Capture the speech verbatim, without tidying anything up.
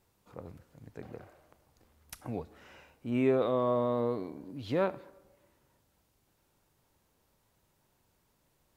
разных там, и так далее. Вот. И э, я